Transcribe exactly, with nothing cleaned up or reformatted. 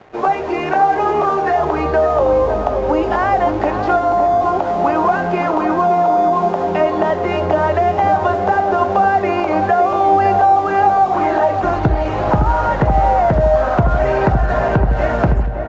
Breaking all the rules that we know. We out of control. We rock and we roll. And nothing gonna ever stop the party. You know we going home. We like to sleep all day.